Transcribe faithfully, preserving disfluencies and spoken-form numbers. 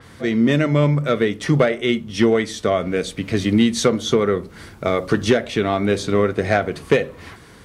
A minimum of a two by eight joist on this because you need some sort of uh, projection on this in order to have it fit.